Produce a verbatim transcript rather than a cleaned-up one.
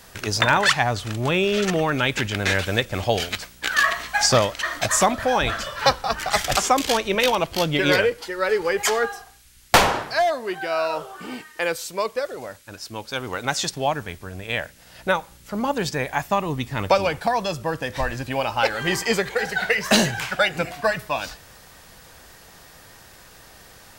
is now it has way more nitrogen in there than it can hold. So at some point, at some point, you may want to plug your Get ear. Get ready, get ready, wait for it. There we go. And it's smoked everywhere. And it smokes everywhere. And that's just water vapor in the air. Now, for Mother's Day, I thought it would be kind of cool. By the way, Carl does birthday parties if you want to hire him. He's, he's, a, he's, a, he's, a, he's a great, great, great fun.